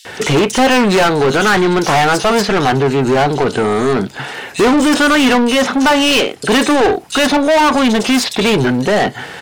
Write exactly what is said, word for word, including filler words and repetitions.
데이터를 위한 거든 아니면 다양한 서비스를 만들기 위한 거든 외국에서는 이런 게 상당히 그래도 꽤 성공하고 있는 케이스들이 있는데